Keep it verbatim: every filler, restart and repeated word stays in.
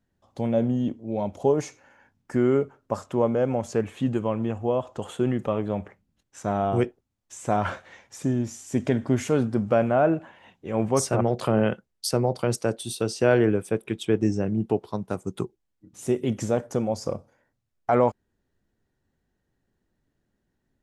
ton ami ou un proche que par toi-même en selfie devant le miroir, torse nu, par exemple. Ça, Oui, ça, c'est, c'est quelque chose de banal et on voit que ça ça, montre un, ça montre un statut social et le fait que tu aies des amis pour prendre ta photo. c'est exactement ça. Alors,